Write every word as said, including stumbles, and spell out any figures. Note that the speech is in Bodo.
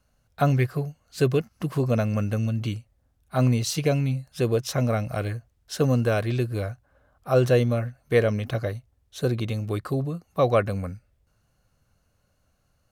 आं बेखौ जोबोद दुखु गोनां मोनदोंमोन दि आंनि सिगांनि जोबोद सांग्रां आरो सोमोन्दोआरि लोगोआ आल्जाइमार बेरामनि थाखाय सोरगिदिं बयखौबो बावगारदोंमोन।